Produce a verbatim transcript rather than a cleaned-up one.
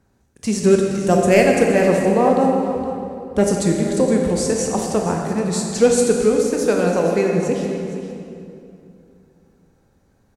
Het is door dat trainen te blijven volhouden dat het u lukt om uw proces af te maken. Hè. Dus trust the process, we hebben het al veel gezegd.